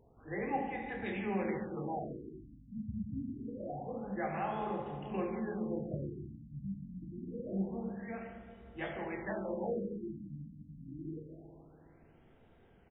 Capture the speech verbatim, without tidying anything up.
Creemos que este periodo electoral, llamado a los futuros líderes del país, y aprovechando